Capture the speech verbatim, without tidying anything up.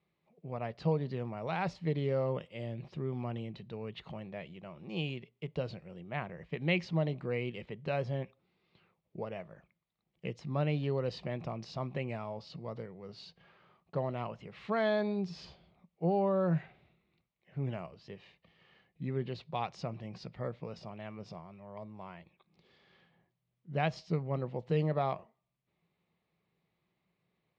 what I told you to do in my last video and threw money into Dogecoin that you don't need, it doesn't really matter. If it makes money, great. If it doesn't, whatever. It's money you would have spent on something else, whether it was going out with your friends or who knows, if you would have just bought something superfluous on Amazon or online. That's the wonderful thing about